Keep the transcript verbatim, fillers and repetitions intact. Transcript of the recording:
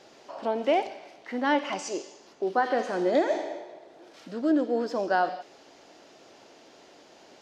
그런데 그날 다시 오바돼서는 누구누구 후손과